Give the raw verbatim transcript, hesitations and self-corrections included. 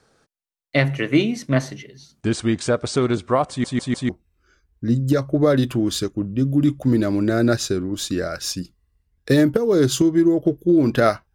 After these messages. This week's episode is brought to you. Lijja kuba lituuse ku diguli kumi na munaana Celsius. Empewo esuubirwa okukunta